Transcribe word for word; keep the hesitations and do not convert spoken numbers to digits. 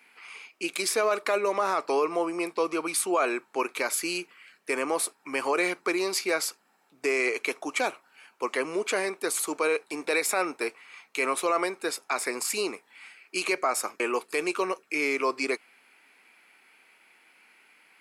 Y quise abarcarlo más a todo el movimiento audiovisual porque así tenemos mejores experiencias de, que escuchar. Porque hay mucha gente súper interesante que no solamente hacen cine. ¿Y qué pasa? Los técnicos y los directores